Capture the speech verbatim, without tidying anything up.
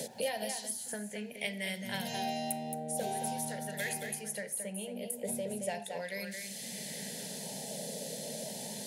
Yeah, that's just something. And then, um, so once you start the verse, once you start singing, it's the same exact order.